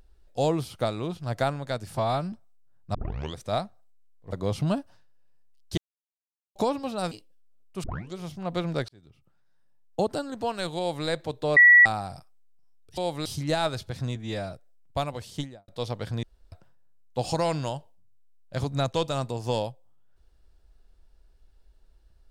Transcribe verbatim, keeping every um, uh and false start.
όλους τους καλούς να κάνουμε κάτι φαν, να πούμε λεφτά, να δαγκώσουμε και ο κόσμος να δει τους κ***ους, ας πούμε, να παίζουν μεταξύ τους. Όταν λοιπόν εγώ βλέπω τώρα εγώ βλέπω χιλιάδες παιχνίδια, πάνω από χίλια τόσα παιχνίδια το χρόνο, έχω δυνατότητα να το δω,